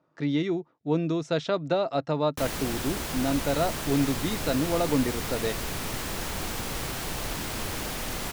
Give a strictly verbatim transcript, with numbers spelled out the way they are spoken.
ಕ್ರಿಯೆಯು ಒಂದು ಸಶಬ್ದ ಅಥವಾ ತಟ್ಟುವುದು ನಂತರ ಒಂದು ಬೀಸನ್ನು ಒಳಗೊಂಡಿರುತ್ತದೆ.